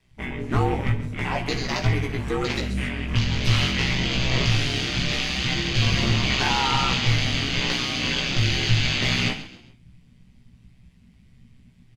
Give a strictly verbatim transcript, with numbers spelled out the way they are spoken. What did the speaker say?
No, I didn't have anything to do with this.